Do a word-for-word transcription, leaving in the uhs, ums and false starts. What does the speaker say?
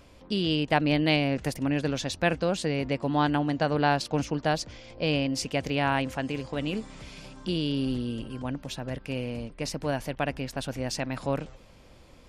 y también eh, testimonios de los expertos eh, de cómo han aumentado las consultas en psiquiatría infantil y juvenil y, y bueno, pues a ver qué, qué se puede hacer para que esta sociedad sea mejor